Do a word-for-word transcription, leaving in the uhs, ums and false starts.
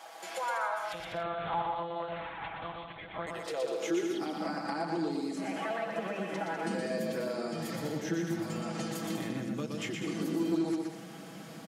To tell the truth, I, I believe that uh, the whole truth uh, and nothing but the truth.